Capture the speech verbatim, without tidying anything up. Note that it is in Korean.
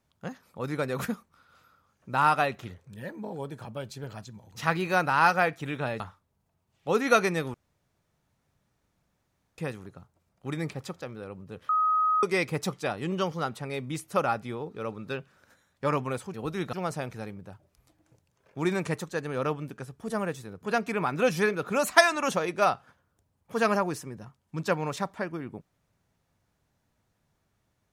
에? 어디 가냐고요? 나아갈 길. 예, 뭐 어디 가봐야 집에 가지 뭐. 자기가 나아갈 길을 가야지. 어디 가겠냐고. 해야지 우리가. 우리는 개척자입니다, 여러분들. 의 개척자 윤정수 남창의 미스터 라디오 여러분들 여러분의 소리 어딜 가 소중한 사연 기다립니다. 우리는 개척자지만 여러분들께서 포장을 해주셔야 됩니다. 포장기를 만들어 주셔야 됩니다. 그런 사연으로 저희가 포장을 하고 있습니다. 문자번호 샵 팔구일공